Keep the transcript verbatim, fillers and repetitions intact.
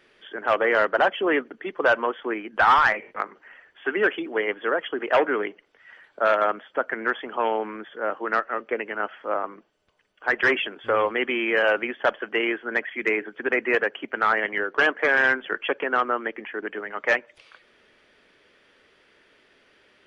and how they are. But actually, the people that mostly die from severe heat waves are actually the elderly, um, stuck in nursing homes uh, who aren't, aren't getting enough um, hydration. So maybe uh, these types of days, in the next few days, it's a good idea to keep an eye on your grandparents or check in on them, making sure they're doing okay.